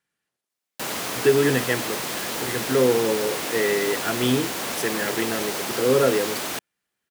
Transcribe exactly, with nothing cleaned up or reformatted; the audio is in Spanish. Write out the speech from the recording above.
Te doy un ejemplo. Por ejemplo, eh, a mí se me arruina mi computadora, digamos,